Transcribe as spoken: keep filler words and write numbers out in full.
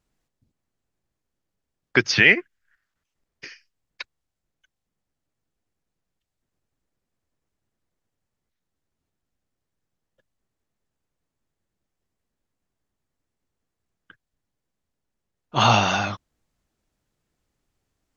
그치? 아,